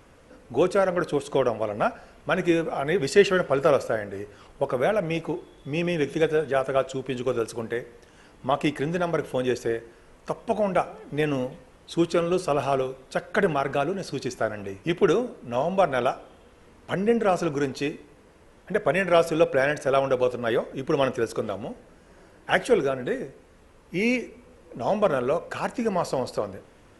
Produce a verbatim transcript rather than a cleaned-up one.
గోచారం కూడా చూసుకోవడం వలన మనకి అనే విశేషమైన ఫలితాలు వస్తాయండి. ఒకవేళ మీకు మీ మీ వ్యక్తిగత జాతకాలు చూపించుకోదలుచుకుంటే మాకు ఈ క్రింది నెంబర్కి ఫోన్ చేస్తే తప్పకుండా నేను సూచనలు సలహాలు చక్కటి మార్గాలు నేను సూచిస్తానండి. ఇప్పుడు నవంబర్ నెల పన్నెండు రాసుల గురించి, అంటే పన్నెండు రాసుల్లో ప్లానెట్స్ ఎలా ఉండబోతున్నాయో ఇప్పుడు మనం తెలుసుకుందాము. యాక్చువల్గా అండి ఈ నవంబర్ నెలలో కార్తీక మాసం వస్తుంది.